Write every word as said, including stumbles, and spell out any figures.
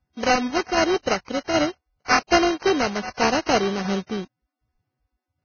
ବ୍ରହ୍ମଚାରୀ ପ୍ରକୃତରେ ଆପଣଙ୍କୁ ନମସ୍କାର କରୁନାହାନ୍ତି।